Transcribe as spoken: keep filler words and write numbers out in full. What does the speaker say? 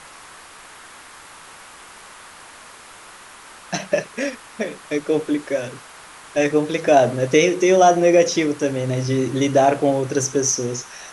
É complicado. É complicado, né? Tem, tem o lado negativo também, né? De lidar com outras pessoas.